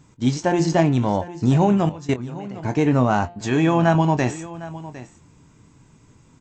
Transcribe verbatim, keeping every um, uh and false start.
デジタル時代にも日本の文字を読めて書けるのは重要なものです。